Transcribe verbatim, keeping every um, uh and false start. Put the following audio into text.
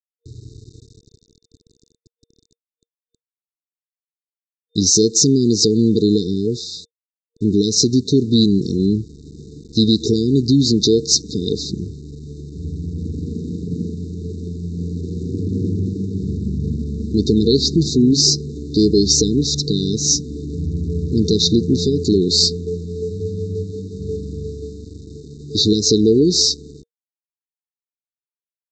Ich setze meine Sonnenbrille auf und lasse die Turbinen an, die wie kleine Düsenjets pfeifen. Mit dem rechten Fuß gebe ich sanft Gas und der Schlitten fährt los. Ich lasse los